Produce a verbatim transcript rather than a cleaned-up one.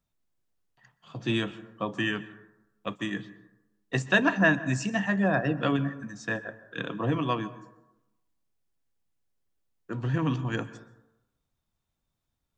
خطير خطير خطير. استنى، احنا نسينا حاجة عيب قوي ان احنا ننساها، ابراهيم الابيض. ابراهيم الابيض.